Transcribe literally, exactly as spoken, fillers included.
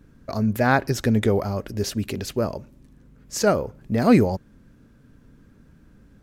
on that is going to go out this weekend as well. So now you all